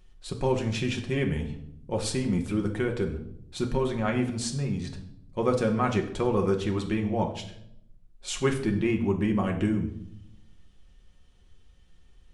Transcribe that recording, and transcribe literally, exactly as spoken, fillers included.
Supposing she should hear me, or see me through the curtain, supposing I even sneezed, or that her magic told her that she was being watched. Swift indeed would be my doom.